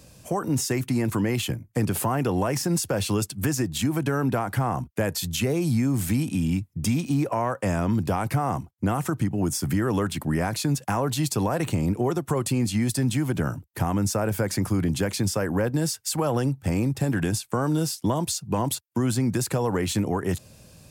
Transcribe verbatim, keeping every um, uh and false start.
important safety information. And to find a licensed specialist, visit Juvederm dot com. That's J U V E D E R M dot com. Not for people with severe allergic reactions, allergies to lidocaine, or the proteins used in Juvederm. Common side effects include injection site redness, swelling, pain, tenderness, firmness, lumps, bumps, bruising, discoloration, or itch.